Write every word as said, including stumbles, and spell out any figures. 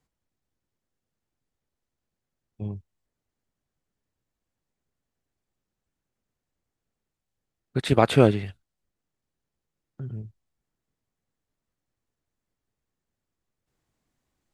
음. 그치, 맞춰야지. 음.